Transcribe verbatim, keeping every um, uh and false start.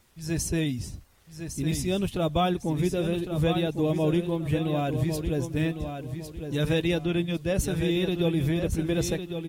dezesseis. Iniciando os trabalhos, convida o vereador Amaury Gomes Januário, vice-presidente, e a vereadora Nildécia Vieira de Oliveira, primeira secretária.